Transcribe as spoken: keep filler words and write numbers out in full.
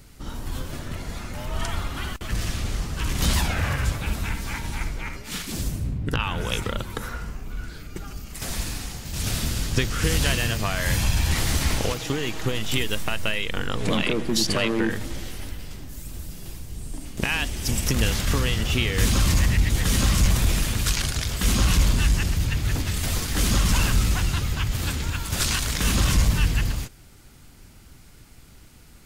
No way, bro. The cringe identifier. What's really cringe here is the fact that I earn a light sniper. That's something that's cringe here.